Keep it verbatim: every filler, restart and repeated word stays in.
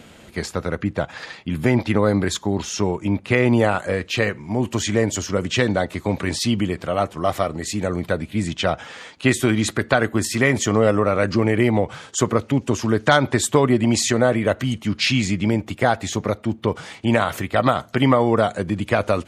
che è stata rapita il venti novembre scorso in Kenya. Eh, c'è molto silenzio sulla vicenda, anche comprensibile. Tra l'altro la Farnesina, l'unità di crisi, ci ha chiesto di rispettare quel silenzio. Noi allora ragioneremo soprattutto sulle tante storie di missionari rapiti, uccisi, dimenticati, soprattutto in Africa, ma prima ora è dedicata al